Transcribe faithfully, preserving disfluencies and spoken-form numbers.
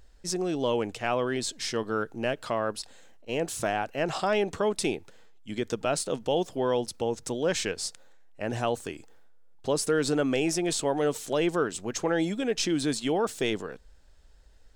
Amazingly low in calories, sugar, net carbs, and fat, and high in protein. You get the best of both worlds, both delicious and healthy. Plus, there is an amazing assortment of flavors. Which one are you going to choose as your favorite?